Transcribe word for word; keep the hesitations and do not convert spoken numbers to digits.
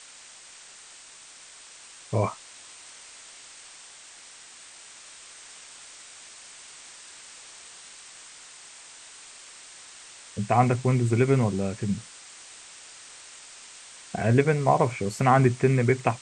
اه. انت عندك ويندوز إحداشر ولا عشرة؟ غالبا ما اعرفش، بس انا عندي ال عشرة بيفتح